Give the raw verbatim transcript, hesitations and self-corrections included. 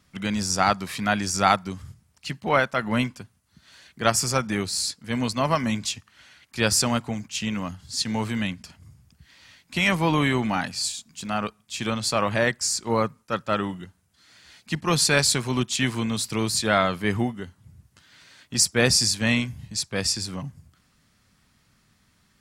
organizado, finalizado. Que poeta aguenta? Graças a Deus, vemos novamente, criação é contínua, se movimenta. Quem evoluiu mais, Tiranossauro Rex ou a tartaruga? Que processo evolutivo nos trouxe a verruga? Espécies vêm, espécies vão.